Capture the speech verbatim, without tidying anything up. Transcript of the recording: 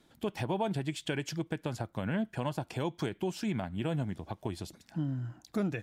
또 대법원 재직 시절에 취급했던 사건을 변호사 개업 후에 또 수임한 이런 혐의도 받고 있었습니다. 음, 그런데